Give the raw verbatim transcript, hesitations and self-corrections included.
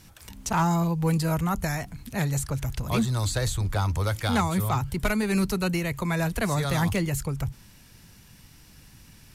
Ciao, buongiorno a te e agli ascoltatori. Oggi non sei su un campo da calcio? No, infatti, però mi è venuto da dire come le altre volte, sì, no? Anche agli ascoltatori.